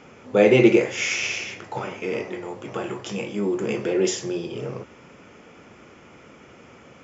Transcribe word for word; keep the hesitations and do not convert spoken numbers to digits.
by then they get shh, be quiet, you know, people are looking at you, don't embarrass me, you know.